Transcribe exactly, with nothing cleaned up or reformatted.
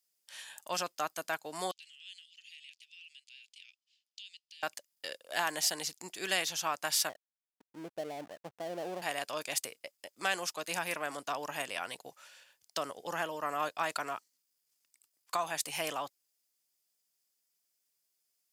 osoittaa tätä, kun muuten on aina urheilijat ja valmentajat ja toimittajat äänessä, niin sitten nyt yleisö saa tässä nytellään, koska ei ole urheilijat oikeasti. Mä en usko, että ihan hirveän monta urheilijaa niin kuin ton urheiluuran aikana kauheasti heilauttaa.